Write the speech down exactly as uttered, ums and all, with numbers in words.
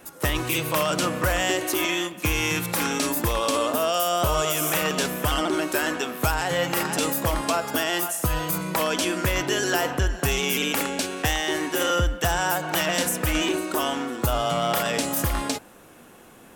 Thank you for the breath you give to us. Oh, you made the firmament and divided into compartments. Oh, you made the light the day, and the darkness become light.